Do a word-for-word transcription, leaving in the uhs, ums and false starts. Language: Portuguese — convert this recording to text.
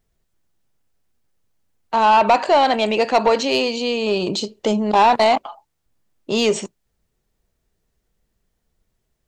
Ah, bacana. Minha amiga acabou de, de, de terminar, né? Isso.